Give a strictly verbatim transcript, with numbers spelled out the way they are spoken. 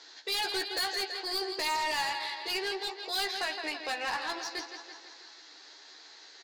मेरा कुत्ता से खून बह रहा है लेकिन हमको कोई फर्क नहीं पड़ रहा। हम उस पर